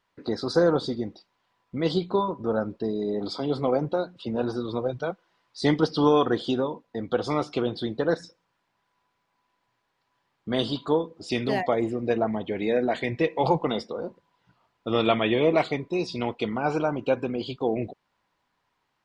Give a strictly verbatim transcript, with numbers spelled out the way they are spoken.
Que sucede lo siguiente. México durante los años noventa, finales de los noventa, siempre estuvo regido en personas que ven su interés. México, siendo un Claro. país donde la mayoría de la gente, ojo con esto, ¿eh? Donde la mayoría de la gente, sino que más de la mitad de México, un